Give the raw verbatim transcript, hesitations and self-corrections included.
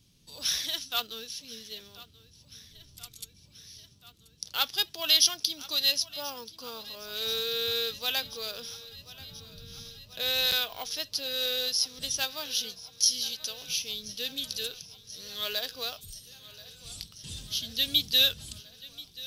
Pardon, excusez-moi. Après, pour les gens qui me connaissent pas encore, euh, voilà quoi. Euh, en fait, euh, si vous voulez savoir, j'ai dix-huit ans, je suis une deux mille deux. Voilà quoi. Je suis une deux mille deux.